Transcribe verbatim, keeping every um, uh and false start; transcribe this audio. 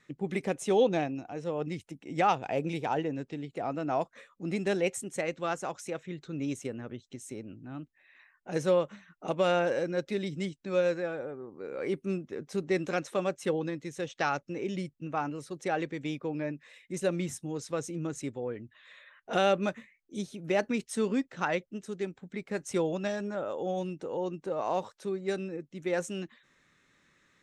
die Publikationen, also nicht, ja, eigentlich alle, natürlich die anderen auch. Und in der letzten Zeit war es auch sehr viel Tunesien, habe ich gesehen. Ne? Also, aber natürlich nicht nur äh, eben zu den Transformationen dieser Staaten, Elitenwandel, soziale Bewegungen, Islamismus, was immer sie wollen. Ähm, ich werde mich zurückhalten zu den Publikationen und, und auch zu ihren diversen